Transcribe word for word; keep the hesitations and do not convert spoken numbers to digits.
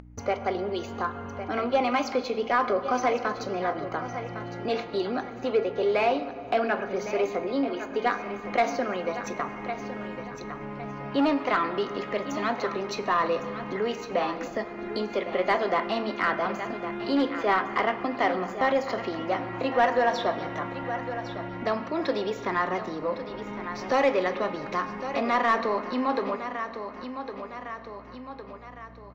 esperta linguista, ma non viene mai specificato cosa le faccia nella vita. Nel film si vede che lei è una professoressa di linguistica presso un'università. In entrambi il personaggio principale, Louise Banks, interpretato da Amy Adams, inizia a raccontare una storia a sua figlia riguardo alla sua vita. Da un punto di vista narrativo, Storia della tua vita è narrato in modo molto narrato in modo molto narrato in modo molto narrato